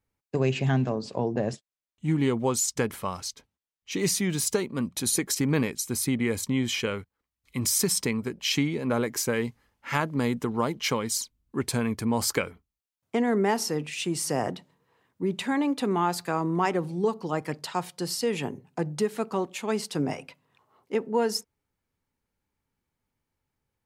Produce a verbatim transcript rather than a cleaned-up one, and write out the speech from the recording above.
the way she handles all this. Yulia was steadfast. She issued a statement to sixty minutes, the C B S News show, insisting that she and Alexei had made the right choice returning to Moscow. In her message, she said, returning to Moscow might have looked like a tough decision, a difficult choice to make. It was